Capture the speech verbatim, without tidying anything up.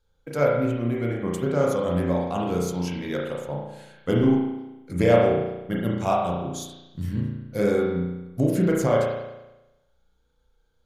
Twitter, nicht nur, nehmen wir nicht nur Twitter, sondern nehmen wir auch andere Social-Media-Plattformen. Wenn du Werbung mit einem Partner buchst, mhm. ähm, wofür bezahlt?